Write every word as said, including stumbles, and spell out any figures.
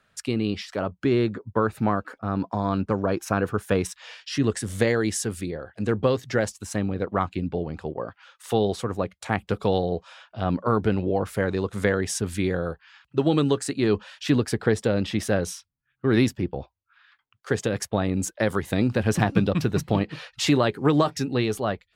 skinny. She's got a big birthmark um, on the right side of her face. She looks very severe. And they're both dressed the same way that Rocky and Bullwinkle were. Full sort of like tactical um, urban warfare. They look very severe. The woman looks at you. She looks at Krista and she says, "Who are these people?" Krista explains everything that has happened up to this point. She like reluctantly is like,